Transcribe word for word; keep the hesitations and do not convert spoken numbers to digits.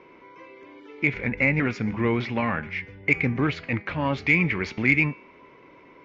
If an aneurysm grows large, it can burst and cause dangerous bleeding.